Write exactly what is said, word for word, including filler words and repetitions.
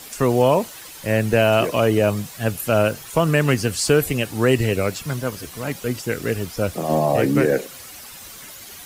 for a while. And uh, yep. I um, have uh, fond memories of surfing at Redhead. I just remember that was a great beach there at Redhead. So, oh, yeah. But, yeah.